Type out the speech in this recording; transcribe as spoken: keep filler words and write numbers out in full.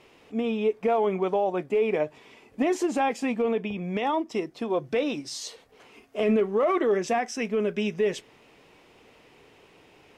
me going with all the data. This is actually going to be mounted to a base, and the rotor is actually going to be this.